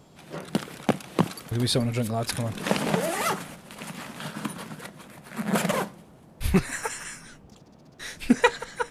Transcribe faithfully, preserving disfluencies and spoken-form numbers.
Give me something to drink, lads, come on.